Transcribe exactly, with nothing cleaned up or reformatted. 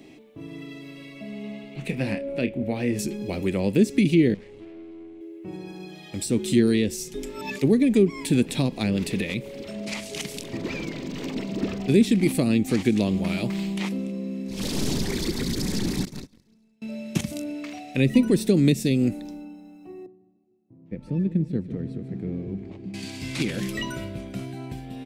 Look at that. Like, why is it, why would all this be here? I'm so curious. So we're going to go to the top island today. So they should be fine for a good long while. And I think we're still missing... Okay, I'm still in the conservatory, so if I go here...